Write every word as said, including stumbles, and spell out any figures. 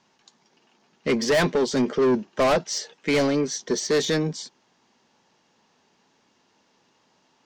Examples include thoughts, feelings, decisions.